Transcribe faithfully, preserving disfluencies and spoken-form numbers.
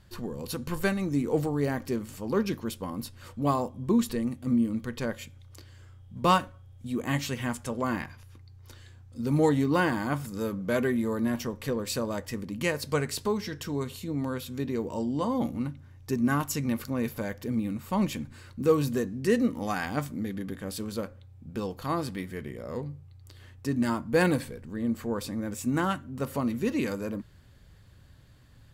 worlds, preventing the overreactive allergic response while boosting immune protection. But you actually have to laugh. The more you laugh, the better your natural killer cell activity gets, but exposure to a humorous video alone did not significantly affect immune function. Those that didn't laugh, maybe because it was a Bill Cosby video, did not benefit, reinforcing that it's not the funny video that